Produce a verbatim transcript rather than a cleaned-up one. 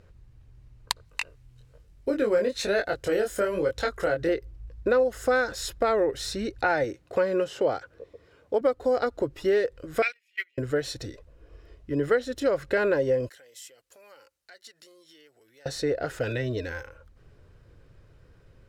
Wode w'ani kyerɛ atɔyɛ fam wɔ Takoradi na wofa Sparrow C I kwan no so a, wobɛkɔ akɔpie Valley View University. University of Ghana yɛ nkransuapɔn a agye din yie wɔ wiase afanan nyinaa.